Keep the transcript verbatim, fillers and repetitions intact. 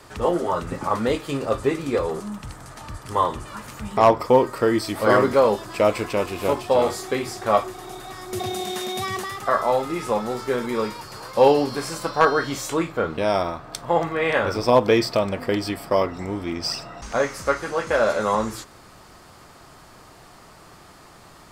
No one. I'm making a video, Mom. I'll quote crazy from. Oh, here we go. Cha cha cha cha cha. Football cha. Space Cup. Are all these levels gonna be like? Oh, this is the part where he's sleeping. Yeah. Oh man. This is all based on the Crazy Frog movies. I expected like a an on.